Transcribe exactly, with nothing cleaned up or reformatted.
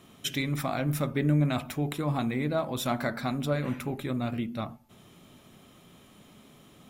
Es bestehen vor allem Verbindungen nach Tokio Haneda, Osaka Kansai und Tokio Narita.